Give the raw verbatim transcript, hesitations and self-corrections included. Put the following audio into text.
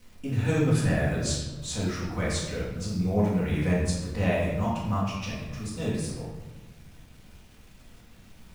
In home affairs, social questions, and the ordinary events of the day, not much change was noticeable.